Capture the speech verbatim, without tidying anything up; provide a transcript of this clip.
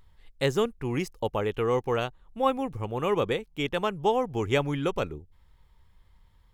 এজন টুৰিষ্ট অপাৰেটৰৰ পৰা মই মোৰ ভ্ৰমণৰ বাবে কেইটামান বৰ বঢ়িয়া মূল্য পালোঁ